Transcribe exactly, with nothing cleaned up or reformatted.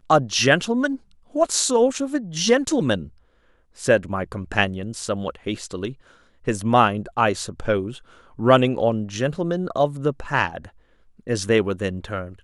"A gentleman? What sort of a gentleman?" said my companion somewhat hastily, his mind, I suppose, running on gentlemen of the pad, as they were then termed.